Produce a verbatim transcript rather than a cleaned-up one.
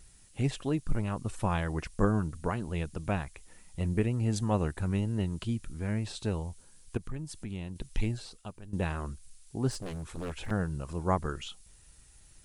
hastily putting out the fire which burned brightly at the back, and bidding his mother come in and keep very still, the prince began to pace up and down, listening for the return of the robbers.